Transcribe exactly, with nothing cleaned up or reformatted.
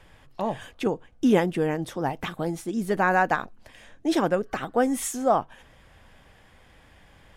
哦，就毅然决然出来打官司，一直打打打。你晓得打官司哦，